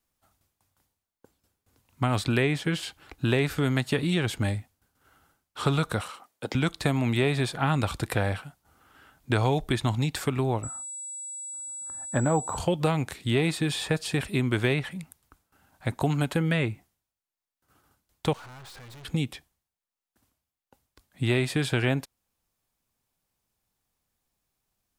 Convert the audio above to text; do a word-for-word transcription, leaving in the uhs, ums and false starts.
Maar als lezers leven we met Jairus mee. Gelukkig, het lukt hem om Jezus' aandacht te krijgen. De hoop is nog niet verloren. En ook, goddank, Jezus zet zich in beweging. Hij komt met hem mee. Toch haast hij zich niet. Jezus rent